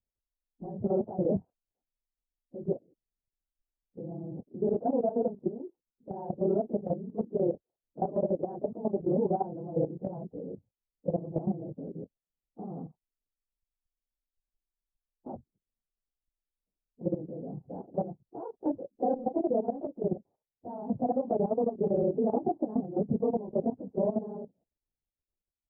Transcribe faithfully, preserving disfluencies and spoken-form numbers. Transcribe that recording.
Ah, eso no lo sabía. Yo, eh, yo lo estaba jugando los Sims, o sea, solo los que salí porque me acordé que antes como que tú lo jugabas, no me había dicho antes que la pasabas en eso. Y yo, ah, ah, bien, pero ya está. Bueno, ah, pues, pero mira que sería bueno porque o sea, vas a estar acompañado como que, digamos, personajes, ¿no? Tipo como otras personas.